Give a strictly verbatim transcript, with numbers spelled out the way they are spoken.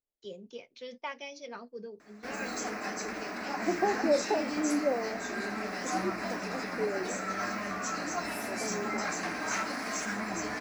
点点，就是大概是老虎的五分之二左右。我感觉太轻了。